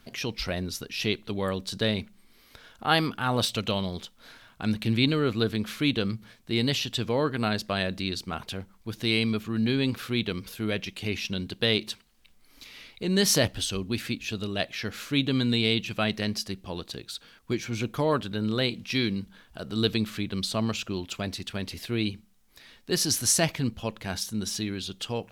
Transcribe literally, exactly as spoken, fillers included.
actual trends that shape the world today. I'm Alistair Donald. I'm the convener of Living Freedom, the initiative organised by Ideas Matter with the aim of renewing freedom through education and debate. In this episode, we feature the lecture Freedom in the Age of Identity Politics, which was recorded in late June at the Living Freedom Summer School twenty twenty-three. This is the second podcast in the series of talks